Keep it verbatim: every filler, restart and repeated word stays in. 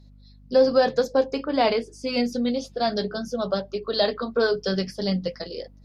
Los huertos particulares siguen suministrando el consumo particular con productos de excelente calidad.